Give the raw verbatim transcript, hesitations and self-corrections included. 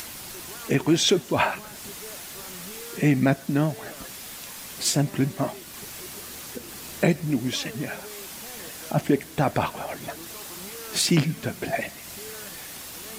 et recevoir. Et maintenant, simplement, aide-nous, Seigneur, avec ta parole, s'il te plaît.